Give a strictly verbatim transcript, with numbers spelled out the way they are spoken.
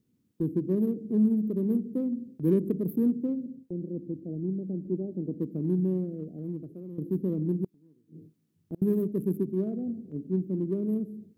se supone un incremento del ocho por ciento con respecto a la misma cantidad, con respecto al mismo al año pasado, el ejercicio de dos mil diecinueve. Año en el que se situaban en quince millones